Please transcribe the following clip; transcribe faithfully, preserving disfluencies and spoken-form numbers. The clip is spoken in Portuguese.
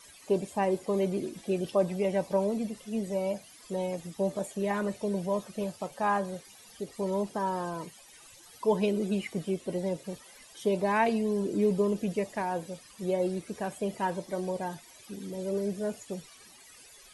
que ele sai, quando ele, que ele pode viajar para onde ele quiser, né? Vão passear, mas quando volta tem a sua casa, tipo, não tá correndo risco de, por exemplo, chegar e o, e o dono pedir a casa, e aí ficar sem casa para morar, mais ou menos assim.